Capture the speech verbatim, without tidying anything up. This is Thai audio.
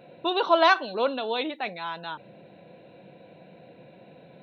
มึงเป็นคนแรกของรุ่นนะเว้ยที่แต่งงานอ่ะ